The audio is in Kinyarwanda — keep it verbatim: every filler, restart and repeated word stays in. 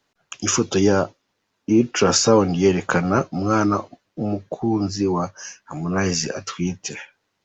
Ifoto ya Ultrasound yerekana umwana umukunzi wa Harmonize atwite.